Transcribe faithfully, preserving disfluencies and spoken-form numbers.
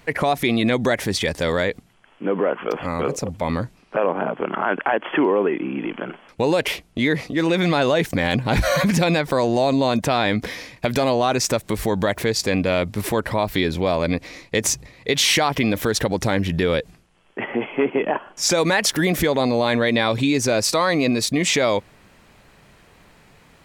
Coffee and you no breakfast yet, though, right? No breakfast. Oh, that's a bummer. That'll happen. I, I, it's too early to eat, even. Well, look, you're you're living my life, man. I've done that for a long, long time. I've done a lot of stuff before breakfast and uh, before coffee as well, and it's it's shocking the first couple times you do it. Yeah. So Matt Greenfield on the line right now. He is uh, starring in this new show.